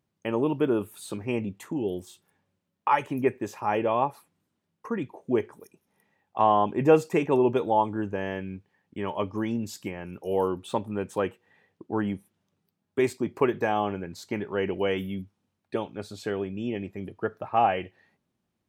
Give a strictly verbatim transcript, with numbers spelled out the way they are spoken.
and a little bit of some handy tools, I can get this hide off pretty quickly. Um, it does take a little bit longer than, you know, a green skin or something that's like where you basically put it down and then skin it right away. You don't necessarily need anything to grip the hide.